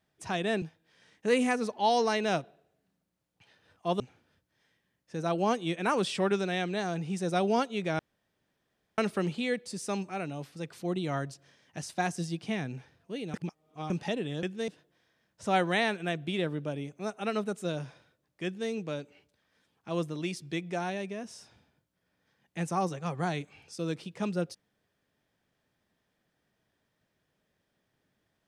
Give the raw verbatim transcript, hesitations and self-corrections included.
tight end. And then he has us all line up. All the, he says, I want you, and I was shorter than I am now, and he says, I want you guys to run from here to some, I don't know, it was like forty yards as fast as you can. Well, you know, I'm competitive. So I ran, and I beat everybody. I don't know if that's a good thing, but I was the least big guy, I guess. And so I was like, all right. So like he comes up to